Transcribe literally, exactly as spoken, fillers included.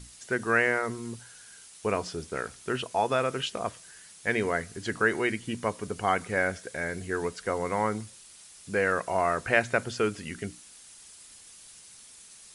Instagram. What else is there? There's all that other stuff. Anyway, it's a great way to keep up with the podcast and hear what's going on. There are past episodes that you can